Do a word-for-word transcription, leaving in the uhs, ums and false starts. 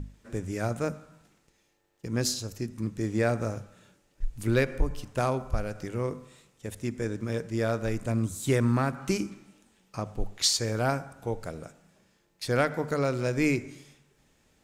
παιδιάδα και μέσα σε αυτή την παιδιάδα βλέπω, κοιτάω, παρατηρώ και αυτή η παιδιάδα ήταν γεμάτη από ξερά κόκαλα. Ξερά κόκαλα δηλαδή